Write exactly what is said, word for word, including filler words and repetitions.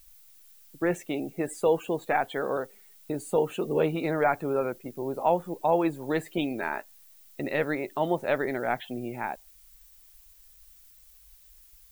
risking his social stature or his social, the way he interacted with other people. He was also always risking that in every, almost every interaction he had.